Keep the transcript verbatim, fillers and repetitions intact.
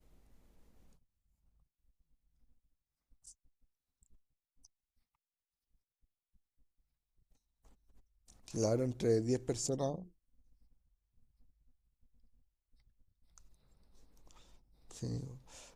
Claro, entre diez personas. Sí.